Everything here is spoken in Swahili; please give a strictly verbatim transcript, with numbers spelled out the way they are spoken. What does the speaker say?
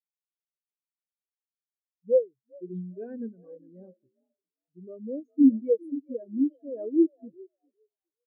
Je, kulingana na maoni yako, Jumamosi ndiyo siku ya mwisho ya wiki?